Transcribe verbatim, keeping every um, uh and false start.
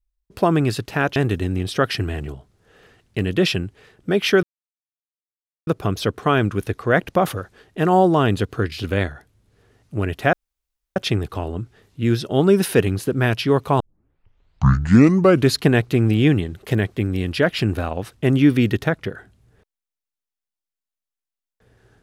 Plumbing is attached and ended in the instruction manual. In addition, make sure the pumps are primed with the correct buffer and all lines are purged of air. When attaching the column, use only the fittings that match your column. Begin by disconnecting the union, connecting the injection valve and U V detector.